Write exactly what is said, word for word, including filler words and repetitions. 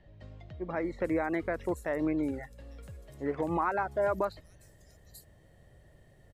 कि भाई सरियाने का तो टाइम ही नहीं है। देखो माल आता है बस